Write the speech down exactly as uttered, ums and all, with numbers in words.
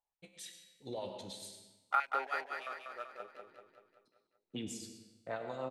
Lotus. Ah, do... Isso. Ela